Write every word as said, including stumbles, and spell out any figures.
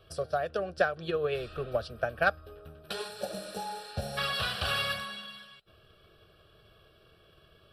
สดสายตรงจาก วี โอ เอ กรุงวอชิงตันครับ